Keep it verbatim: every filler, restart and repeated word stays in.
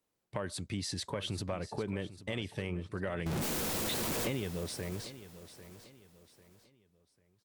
parts and pieces, questions about equipment, anything regarding any of those things.